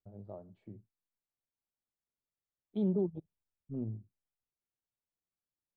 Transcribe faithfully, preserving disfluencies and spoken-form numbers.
很少人去。印度，嗯，